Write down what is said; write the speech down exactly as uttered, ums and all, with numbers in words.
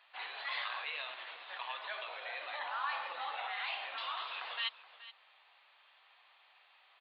hỏi câu hỏi thú vị để bạn